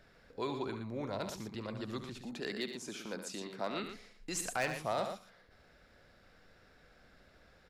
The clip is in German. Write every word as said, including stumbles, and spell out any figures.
Euro im Monat, mit dem man hier wirklich gute Ergebnisse schon erzielen kann, ist einfach